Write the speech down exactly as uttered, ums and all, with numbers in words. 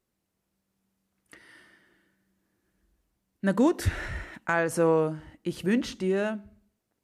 Na gut, also ich wünsche dir